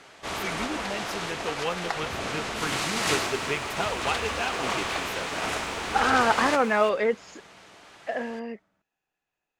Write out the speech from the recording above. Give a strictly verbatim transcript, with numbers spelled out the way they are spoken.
So you had mentioned that the one that was the for you was the big toe. Why did that one get you so bad? Uh, I don't know. It's uh